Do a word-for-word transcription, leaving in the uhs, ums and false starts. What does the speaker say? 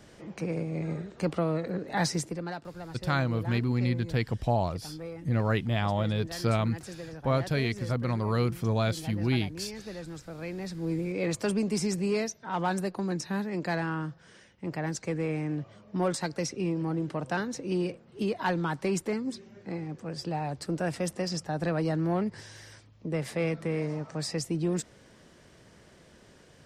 que, que assistirem a la proclamació. The time of maybe we need to take a pause, you know, right now, and it's, um, well, I'll tell you, because I've been on the road for the last few weeks. En estos vint-i-sis dies, abans de començar, encara, encara ens queden molts actes i molt importants, i, i al mateix temps, eh, pues, la Junta de Festes està treballant molt. De fet, eh, pues, és dilluns.